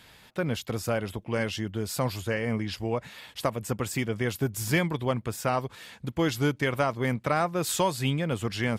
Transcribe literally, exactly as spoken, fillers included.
nas traseiras do Colégio de São José, em Lisboa. Estava desaparecida desde dezembro do ano passado, depois de ter dado entrada sozinha nas urgências